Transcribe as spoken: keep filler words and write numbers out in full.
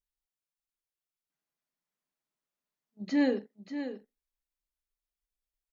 deux, deux.